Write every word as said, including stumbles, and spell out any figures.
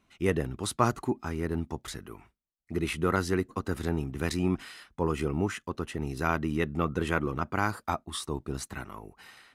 Jeden pospátku a jeden popředu. Když dorazili k otevřeným dveřím, položil muž otočený zády jedno držadlo na práh a ustoupil stranou.